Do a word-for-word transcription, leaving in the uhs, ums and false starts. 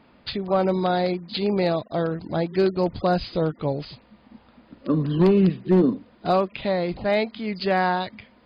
to one of my Gmail or my Google Plus circles. Oh, please do. Okay, thank you, Jack.